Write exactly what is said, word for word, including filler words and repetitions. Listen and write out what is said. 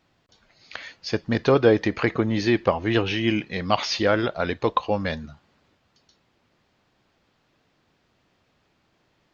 Cette méthode a été préconisée par Virgile et Martial à l'époque romaine.